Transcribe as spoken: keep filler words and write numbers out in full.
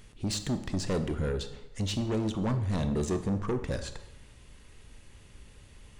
He stooped his head to hers, and she raised one hand as if in protest.